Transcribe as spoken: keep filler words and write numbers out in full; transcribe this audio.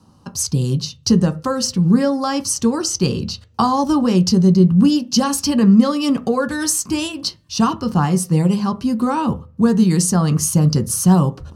stage to the first real-life store stage, all the way to the did we just hit a million orders stage? Shopify's there to help you grow. Whether you're selling scented soap